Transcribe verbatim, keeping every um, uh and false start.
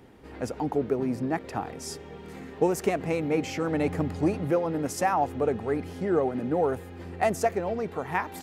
as Uncle Billy's neckties. Well, this campaign made Sherman a complete villain in the South, but a great hero in the North, and second only perhaps